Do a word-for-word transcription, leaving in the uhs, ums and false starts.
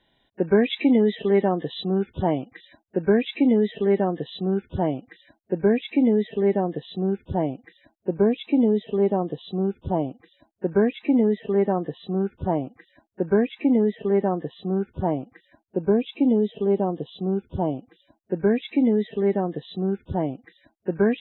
The birch canoe slid on the smooth planks. The birch canoe slid on the smooth planks. The birch canoe slid on the smooth planks. The birch canoe slid on the smooth planks. The birch canoe slid on the smooth planks. The birch canoe slid on the smooth planks. The birch canoe slid on the smooth planks. The birch canoe slid on the smooth planks. The birch